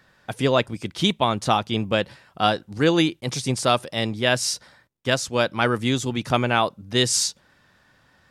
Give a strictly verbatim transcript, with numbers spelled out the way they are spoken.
I feel like we could keep on talking, but uh, really interesting stuff. And yes, guess what? My reviews will be coming out this